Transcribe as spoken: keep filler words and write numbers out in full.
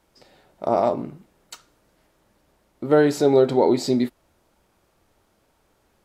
Um, very similar to what we've seen before.